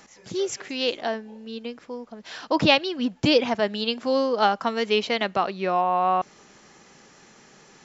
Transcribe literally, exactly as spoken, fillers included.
please create a meaningful con~ okay I mean we did have a meaningful uh conversation about your